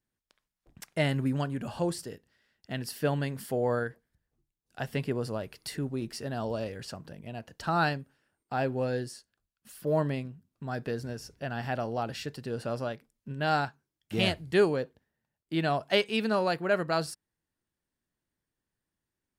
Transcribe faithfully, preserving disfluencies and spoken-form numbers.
and we want you to host it. And it's filming for, I think it was like two weeks in L A or something. And at the time, I was forming my business and I had a lot of shit to do. So I was like, nah, can't yeah. do it. You know, even though like whatever, but I was